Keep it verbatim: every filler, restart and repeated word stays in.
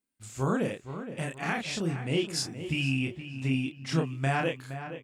vert it and actually makes the the dramatic